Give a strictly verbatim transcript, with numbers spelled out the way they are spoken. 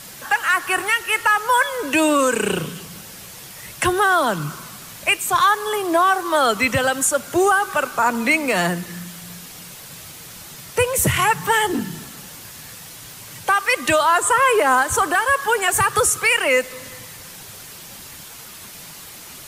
Dan akhirnya kita mundur. Come on. It's only normal di dalam sebuah pertandingan. Things happen. Tapi doa saya, saudara punya satu spirit.